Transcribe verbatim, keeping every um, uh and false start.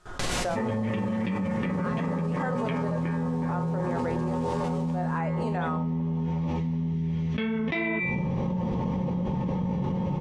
So I heard a little bit of um, from your radio show, but I, you know,